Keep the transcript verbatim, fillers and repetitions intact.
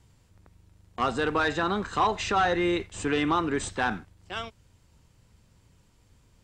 Azərbaycanın xalq şairi Süleyman Rüstəm. Sən